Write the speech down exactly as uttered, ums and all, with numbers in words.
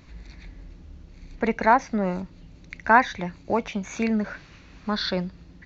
прекрасную кашля очень сильных машин